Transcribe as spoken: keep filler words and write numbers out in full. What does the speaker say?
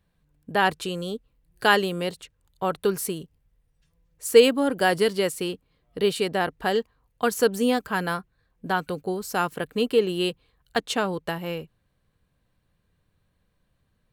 دار چینی، کالی مرچ اور تلسی۔ سیب اور گاجر جیسے ریشے دار پھل اور سبزیاں کھانا دانتوں کو صاف رکھنے کے لیے اچھا ہوتا ہے۔